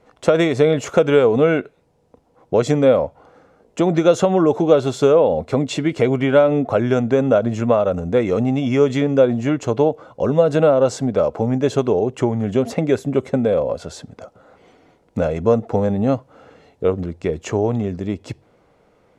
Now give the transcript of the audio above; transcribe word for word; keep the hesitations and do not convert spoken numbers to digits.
차디 생일 축하드려요. 오늘 멋있네요. 쫑디가 선물 놓고 가셨어요. 경칩이 개구리랑 관련된 날인 줄만 알았는데 연인이 이어지는 날인 줄 저도 얼마 전에 알았습니다. 봄인데 저도 좋은 일 좀 생겼으면 좋겠네요. 왔었습니다. 네, 이번 봄에는요. 여러분들께 좋은 일들이 기,